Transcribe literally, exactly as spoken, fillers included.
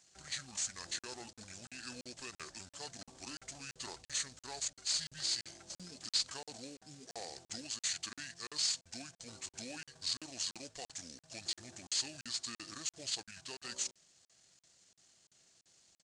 Sprijinul financiar al Uniunii Europene în cadrul proiectului Tradition Craft C B C cu S K R O U A douăzeci și trei S doi punct doi zero zero patru. Conținutul său este responsabilitatea exclusivă.